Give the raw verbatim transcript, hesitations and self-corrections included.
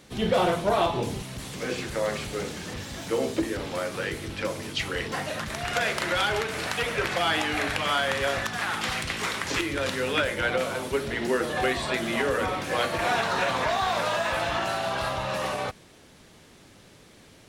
You got a problem. Mister Congressman, don't pee on my leg and tell me it's raining. Thank you. I wouldn't dignify you by uh, peeing on your leg. I don't. It wouldn't be worth wasting the urine. But